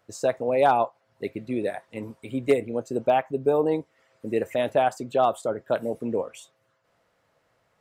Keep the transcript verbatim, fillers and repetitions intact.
the second way out, they could do that. And he did. He went to the back of the building and did a fantastic job, started cutting open doors.